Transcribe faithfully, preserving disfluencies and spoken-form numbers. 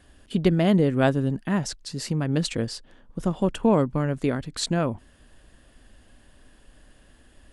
He demanded rather than asked to see my mistress, with a hauteur born of the Arctic snow.